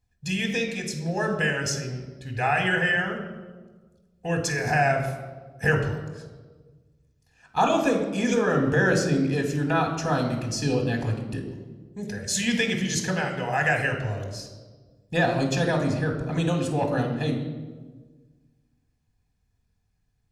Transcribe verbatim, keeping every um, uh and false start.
Do you think it's more embarrassing to dye your hair or to have hair plugs? I don't think either are embarrassing if you're not trying to conceal it and act like you didn't. Okay, so you think if you just come out and go, I got hair plugs. Yeah, like check out these hair plugs. I mean, don't just walk around, hey,